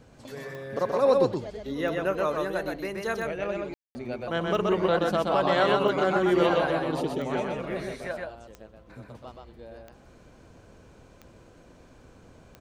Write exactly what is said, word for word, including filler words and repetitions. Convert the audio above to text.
Berapa lama tuh? Iya benar, kalau dia nggak di ban jam. Member belum pernah disapa nih, halo Bang Andi, welcome to Indonesia.